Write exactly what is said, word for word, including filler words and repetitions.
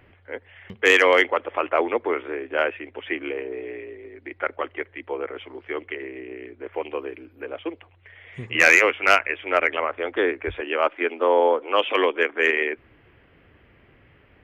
¿eh? Pero en cuanto falta uno, pues eh, ya es imposible dictar cualquier tipo de resolución que de fondo del, del asunto. Y ya digo, es una es una reclamación que, que se lleva haciendo no solo desde